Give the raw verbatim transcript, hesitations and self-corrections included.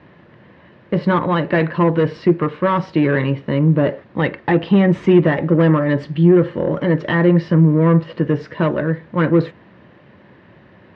It's not like I'd call this super frosty or anything, but like I can see that glimmer, and it's beautiful, and it's adding some warmth to this color when it was